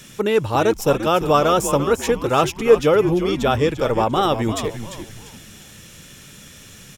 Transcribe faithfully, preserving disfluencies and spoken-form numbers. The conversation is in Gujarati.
ને ભારત સરકાર દ્વારા સંરક્ષિત રાષ્ટ્રીય જળભૂમિ જાહેર કરવામાં આવ્યું છે.